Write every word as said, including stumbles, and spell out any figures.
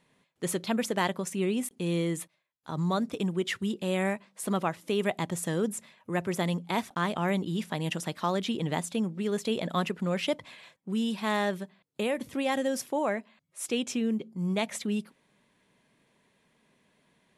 The September Sabbatical series is a month in which we air some of our favorite episodes representing F I R and E, financial psychology, investing, real estate, and entrepreneurship. We have aired three out of those four. Stay tuned next week.